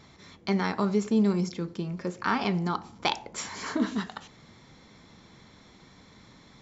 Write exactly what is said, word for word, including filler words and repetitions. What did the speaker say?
And I obviously know it's joking cause I am not fat